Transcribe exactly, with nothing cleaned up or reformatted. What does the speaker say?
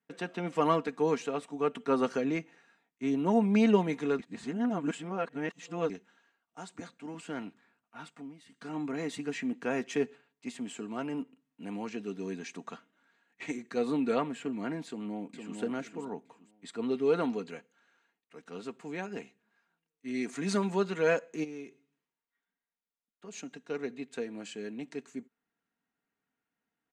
Ръцете ми фанал такова, що аз когато казах Али, и много мило ми гледа. Си не наблюдава, що е. Аз бях трусен. Аз помислих, казвам, бре, сега ще ми каже, че ти си мюсюлманин, не може да дойдеш тук. И казвам, да, мюсюлманин съм, но Исус е наш пророк. Искам да дойдам вътре. Той каза, заповядай. И влизам вътре и точно така редица имаше, никакви